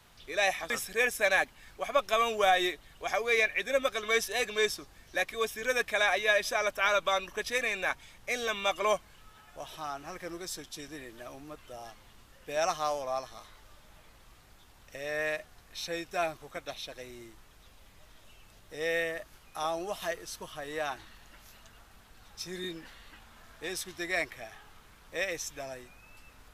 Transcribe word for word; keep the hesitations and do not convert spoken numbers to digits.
إلهي حفظ رير سناك وحبق قمان واي وحويا عندنا مقل ميسو إيج ميسو لكن وسير هذا كلا أيها إن شاء الله تعالى بان كشيننا إن لم مقله وحان هل كانوا قصوا تشيدين أمتها بيرها ورالها إيه شيطان كوكدح شقي إيه aan waxay isku hayaan jirin ee isku deegaanka ee is dhalay